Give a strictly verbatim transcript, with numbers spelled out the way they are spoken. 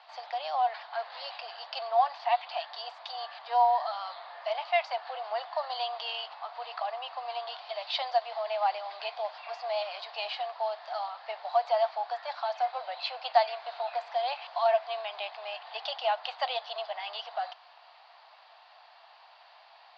हासिल करे। और अब ये एक नॉन फैक्ट है कि इसकी जो बेनिफिट्स है पूरे मुल्क को मिलेंगे और पूरी इकॉनमी को मिलेंगे। इलेक्शंस अभी होने वाले होंगे तो उसमें एजुकेशन को पे बहुत ज़्यादा फोकस है, ख़ासतौर पर बच्चियों की तालीम पे फोकस करें और अपने मैंडेट में लिखे कि आप किस तरह यकीनी बनाएंगे कि